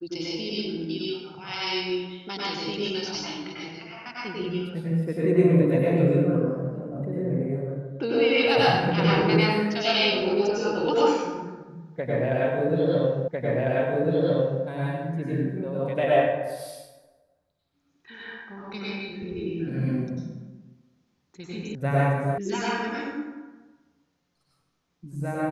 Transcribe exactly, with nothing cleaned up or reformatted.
Vì trái tim mình nhiều có ai mang trái tim nó trải nghiệm cái khác tình yêu. Trái tim mình phải em từ từ rồi. Thế là người yêu. Từ gì nữa là à em cho em uống sữa bố. Kể cả là uống sữa rồi, kể cả là uống sữa rồi. À, chỉ định đâu cái đẹp. Ok, thì thì ra ra ra